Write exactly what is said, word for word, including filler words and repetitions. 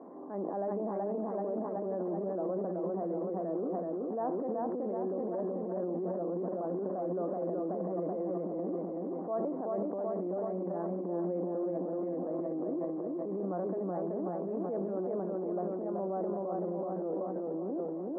And అలాగే అలాగే అలాగే అలాగే రూబీ ఫ్లవర్స్ అలా హైలైట్ చేశారు. లాస్ట్ లాస్ట్ మిడిల్ లో కూడా రూబీ ఫ్లవర్స్ తో పాటు సైడ్ లో సైడ్ లో హైలైట్ చేశారు. Forty seven point zero nine ఇది మరొకటి మైనస్ మైనస్ లోనే మనకి లక్ష్మీ అమ్మవారు